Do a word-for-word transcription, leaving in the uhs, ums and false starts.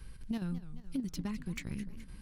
No, in the tobacco trade.